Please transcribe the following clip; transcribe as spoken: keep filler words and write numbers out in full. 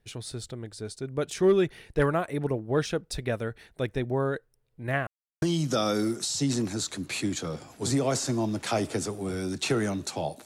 system existed, but surely they were not able to worship together like they were now. Me, though, seizing his computer was the icing on the cake, as it were, the cherry on top.